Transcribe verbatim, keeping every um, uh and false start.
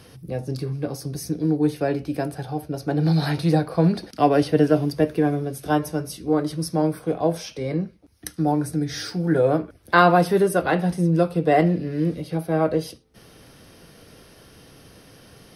ja, sind die Hunde auch so ein bisschen unruhig, weil die die ganze Zeit hoffen, dass meine Mama halt wiederkommt. Aber ich werde jetzt auch ins Bett gehen, weil wir haben jetzt dreiundzwanzig Uhr und ich muss morgen früh aufstehen. Morgen ist nämlich Schule. Aber ich würde jetzt auch einfach diesen Vlog hier beenden. Ich hoffe, er hat euch